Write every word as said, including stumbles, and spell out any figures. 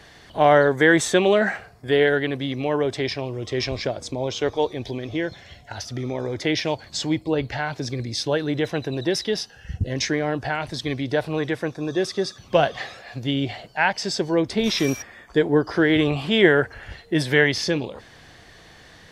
are very similar. They're going to be more rotational, rotational shot. Smaller circle, implement here, has to be more rotational. Sweep leg path is going to be slightly different than the discus. Entry arm path is going to be definitely different than the discus. But the axis of rotation that we're creating here is very similar.